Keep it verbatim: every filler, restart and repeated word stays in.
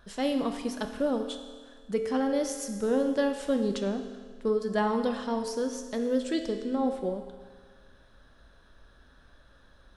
Fame of his approach, the colonists burned their furniture, pulled down their houses, and retreated northward.